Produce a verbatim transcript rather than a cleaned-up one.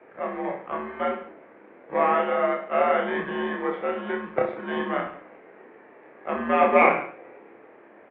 محمد وعلى آله وسلم تسليما. أما بعد،